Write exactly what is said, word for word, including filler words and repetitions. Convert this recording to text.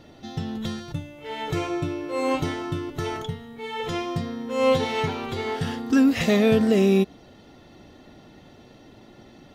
Blue-haired lady.